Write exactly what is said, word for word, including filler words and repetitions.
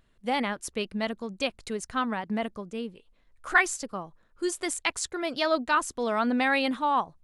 Then out spake Medical Dick to his comrade Medical Davy. Christicle, who's this excrement yellow gospeller on the Marion Hall?